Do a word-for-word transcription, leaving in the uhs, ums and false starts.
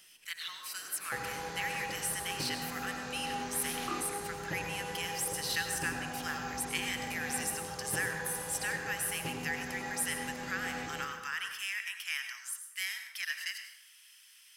Then Whole Foods Market, they're your destination for unbeatable savings. From premium gifts to show-stopping flowers and irresistible desserts. Start by saving thirty-three percent with Prime on all body care and candles. Then get a fifty